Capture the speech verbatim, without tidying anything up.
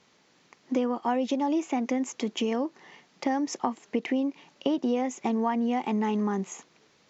They were originally sentenced to jail terms of between eight years and one year and nine months